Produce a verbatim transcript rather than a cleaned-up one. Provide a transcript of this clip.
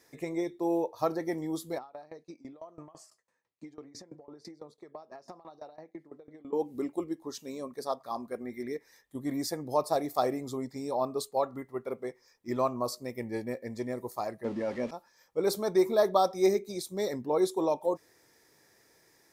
देखेंगे तो हर जगह न्यूज में आ रहा है कि इलॉन मस्क की जो रीसेंट पॉलिसीज है उसके बाद ऐसा माना जा रहा है कि ट्विटर के लोग बिल्कुल भी खुश नहीं है उनके साथ काम करने के लिए, क्योंकि रीसेंट बहुत सारी फायरिंग्स हुई थी। ऑन द स्पॉट भी ट्विटर पे इलॉन मस्क ने एक इंजीनियर को फायर कर दिया गया था। वेल, इसमें देखने लायक बात यह है कि इसमें एम्प्लॉयज को लॉकआउट